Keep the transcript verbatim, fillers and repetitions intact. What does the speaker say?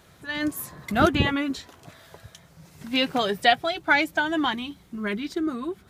No damage. The vehicle is definitely priced on the money and ready to move.